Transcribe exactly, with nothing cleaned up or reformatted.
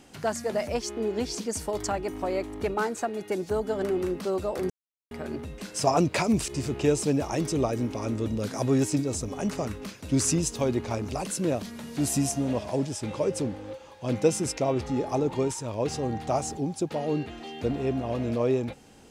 dass wir da echt ein richtiges Vorzeigeprojekt gemeinsam mit den Bürgerinnen und Bürgern umsetzen können. Es war ein Kampf, die Verkehrswende einzuleiten in Baden-Württemberg, aber wir sind erst am Anfang. Du siehst heute keinen Platz mehr, du siehst nur noch Autos und Kreuzungen. Und das ist, glaube ich, die allergrößte Herausforderung, das umzubauen, dann eben auch eine neue